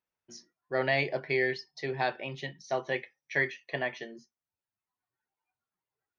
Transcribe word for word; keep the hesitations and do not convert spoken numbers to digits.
Ronay appears to have ancient Celtic church connections.